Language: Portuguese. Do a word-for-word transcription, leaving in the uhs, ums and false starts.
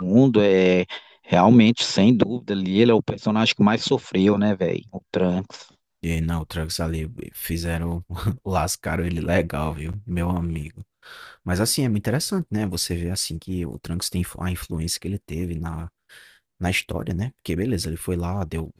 mundo, é realmente, sem dúvida, ali ele é o personagem que mais sofreu, né, velho? O Trunks. E não, o Trunks ali fizeram, lascaram ele legal, viu? Meu amigo. Mas assim, é muito interessante, né? Você vê assim que o Trunks tem a influência que ele teve na, na história, né? Porque beleza, ele foi lá, deu,